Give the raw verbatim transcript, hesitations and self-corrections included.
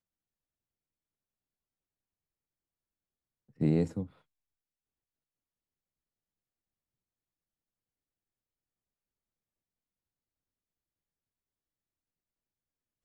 Sí, eso.